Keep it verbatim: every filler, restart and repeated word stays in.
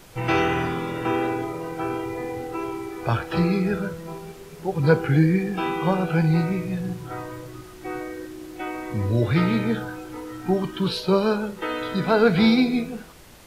Partir pour ne plus revenir, mourir pour tous ceux qui veulent vivre.